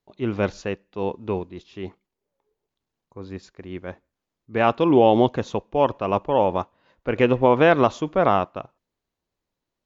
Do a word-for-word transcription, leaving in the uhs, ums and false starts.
il versetto dodici. Così scrive: beato l'uomo che sopporta la prova, perché dopo averla superata